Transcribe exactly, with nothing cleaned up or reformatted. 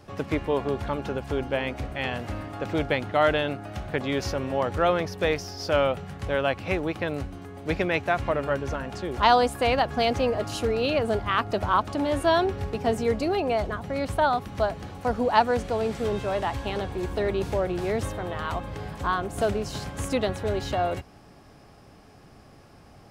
The people who come to the food bank and the food bank garden could use some more growing space, so they're like, hey, we can we can make that part of our design too. I always say that planting a tree is an act of optimism, because you're doing it not for yourself, but for whoever's going to enjoy that canopy thirty, forty years from now. Um, so these students really showed.